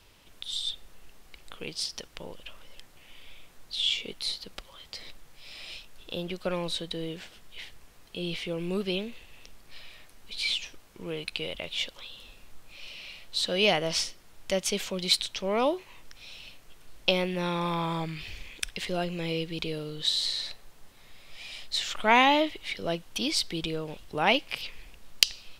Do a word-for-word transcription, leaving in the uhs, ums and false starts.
It creates the bullet over there. It shoots the bullet. And you can also do it if, if, if you're moving, which is really good actually. So yeah, that's that's it for this tutorial. And um, if you like my videos, subscribe. If you like this video, like.